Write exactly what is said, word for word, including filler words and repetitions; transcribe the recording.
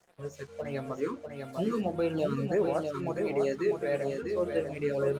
வந்து செட் பண்ணிக்க முடியும். உங்க மொபைல்ல வந்து WhatsApp மட்டும் கிடையாது. வேற எந்த சோசியல் மீடியால